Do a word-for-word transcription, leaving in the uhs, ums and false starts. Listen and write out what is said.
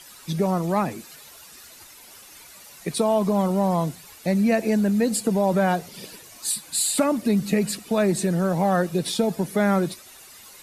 has gone right. It's all gone wrong. And yet in the midst of all that, something takes place in her heart that's so profound. It's